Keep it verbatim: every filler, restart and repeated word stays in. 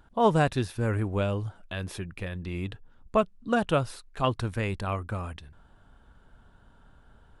"All that is very well," answered Candide, "but let us cultivate our garden."